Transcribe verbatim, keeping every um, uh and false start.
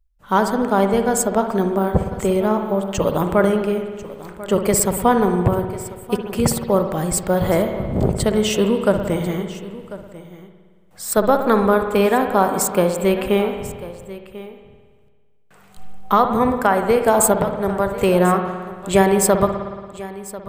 आज हम कायदे का सबक नंबर तेरह और चौदह पढ़ेंगे, जो कि सफ़ा नंबर इक्कीस और बाईस पर है। चलिए शुरू करते हैं। सबक नंबर तेरह का स्केच देखें। अब हम कायदे का सबक नंबर तेरह यानी सबक यानी सबक